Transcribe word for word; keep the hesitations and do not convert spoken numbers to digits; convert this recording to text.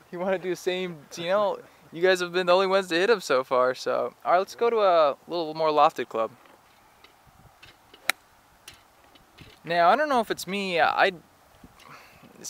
You want to do the same, you know, you guys have been the only ones to hit them so far, so. All right, let's go to a little more lofted club. Now, I don't know if it's me, I,